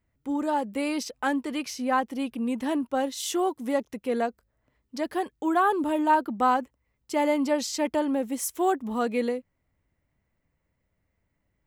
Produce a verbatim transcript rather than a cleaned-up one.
पूरा देश अन्तरिक्ष यात्रीक निधन पर शोक व्यक्त कयलक जखन उड़ान भरलाक बाद चैलेंजर शटलमे विस्फोट भऽ गेलै।